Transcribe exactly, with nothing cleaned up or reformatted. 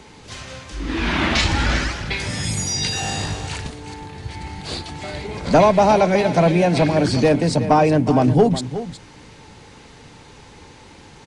Nababahala ngayon ang karamihan sa mga residente sa bayan ng Dumanhog